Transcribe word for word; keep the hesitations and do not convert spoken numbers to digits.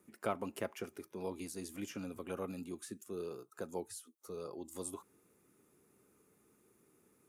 carbon capture технологии за извличане на въглероден диоксид, така двуокис от, от въздух.